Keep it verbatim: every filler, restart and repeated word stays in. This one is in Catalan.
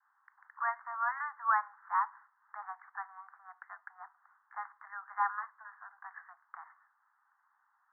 Qualsevol usuari sap, per experiència pròpia, que els programes no són perfectes.